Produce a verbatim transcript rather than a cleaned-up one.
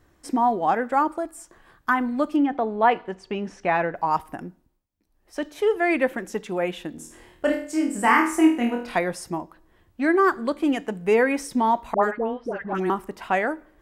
Small water droplets, I'm looking at the light that's being scattered off them. So two very different situations, but it's the exact same thing with tire smoke. You're not looking at the very small particles that are coming off the tire.